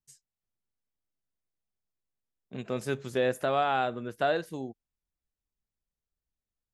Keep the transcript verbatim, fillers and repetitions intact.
Entonces, pues ya estaba donde estaba él, su